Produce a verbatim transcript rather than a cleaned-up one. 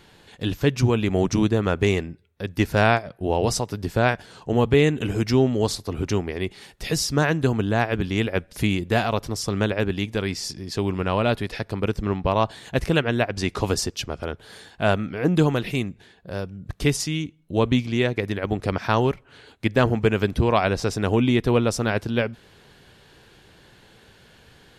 الفجوة اللي موجودة ما بين الدفاع ووسط الدفاع وما بين الهجوم ووسط الهجوم. يعني تحس ما عندهم اللاعب اللي يلعب في دائرة نص الملعب اللي يقدر يسوي المناولات ويتحكم برتم المباراة. أتكلم عن لاعب زي كوفاسيتش مثلا. عندهم الحين كيسي وبيغليا قاعدين يلعبون كمحاور، قدامهم بنافنتورا على أساس أنه هو اللي يتولى صناعة اللعب.